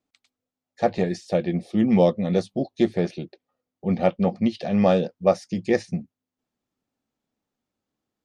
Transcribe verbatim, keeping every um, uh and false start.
Katja ist seit den frühen Morgen an das Buch gefesselt und hat noch nicht einmal was gegessen.